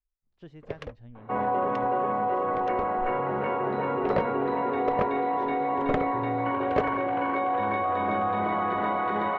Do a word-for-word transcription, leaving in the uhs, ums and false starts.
这些家庭成员在